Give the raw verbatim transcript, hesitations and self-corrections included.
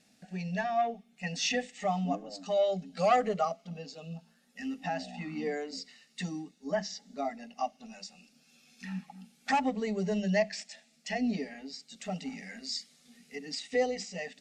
We now can shift from what was called guarded optimism in the past few years to less guarded optimism. Probably within the next ten years to twenty years, it is fairly safe